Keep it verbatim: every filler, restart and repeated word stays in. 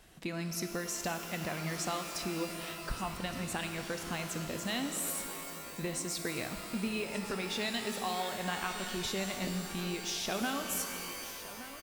feeling super stuck and doubting yourself to confidently signing your first clients in business, this is for you. The information is all in that application in the show notes.